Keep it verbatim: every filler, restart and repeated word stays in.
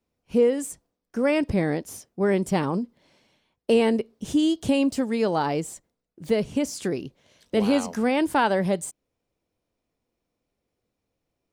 his grandparents were in town, and he came to realize the history that wow. his grandfather had